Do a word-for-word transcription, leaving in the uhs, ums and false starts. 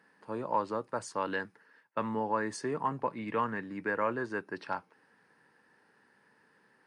های آزاد و سالم و مقایسه آن با ایران لیبرال ضد چپ